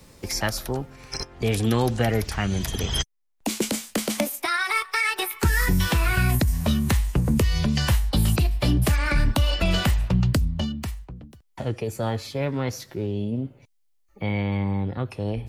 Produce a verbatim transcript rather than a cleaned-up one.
successful, there's no better time than today. Okay, so I share my screen, and okay,